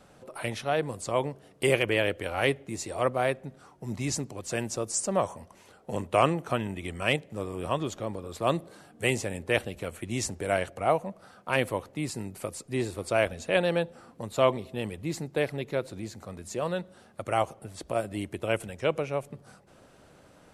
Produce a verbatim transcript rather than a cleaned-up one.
einschreiben und sagen, er wäre bereit, diese Arbeiten um diesen Prozentsatz zu machen. Und dann können die Gemeinden oder die Handelskammer oder das Land, wenn sie einen Techniker für diesen Bereich brauchen, einfach diesen, dieses Verzeichnis hernehmen und sagen, ich nehme diesen Techniker zu diesen Konditionen, er braucht die betreffenden Körperschaften.